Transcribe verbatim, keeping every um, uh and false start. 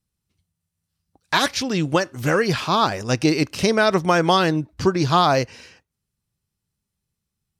actually went very high. Like it, it came out of my mind pretty high.